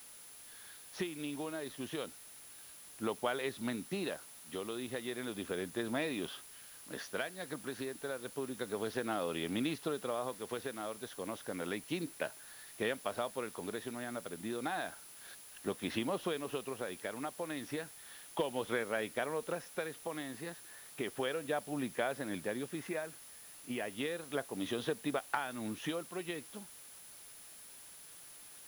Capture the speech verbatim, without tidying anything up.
sin ninguna discusión, lo cual es mentira. Yo lo dije ayer en los diferentes medios. Me extraña que el presidente de la República, que fue senador, y el ministro de Trabajo, que fue senador, desconozcan la ley quinta, que hayan pasado por el Congreso y no hayan aprendido nada. Lo que hicimos fue nosotros radicar una ponencia, como se radicaron otras tres ponencias que fueron ya publicadas en el Diario Oficial, y ayer la Comisión Séptima anunció el proyecto